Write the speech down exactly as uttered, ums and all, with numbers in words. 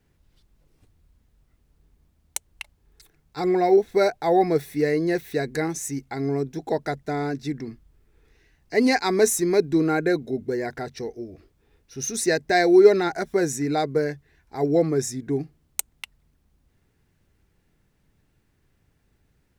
Aŋlɔwo ƒe awɔmefiae nye fiagã si aŋlɔdukɔ katã dzi ɖum. Enye ame si medona ɖe go gbe yakatsɔ o. Susu sia tae woyɔna eƒe zi la be awɔmeziɖo.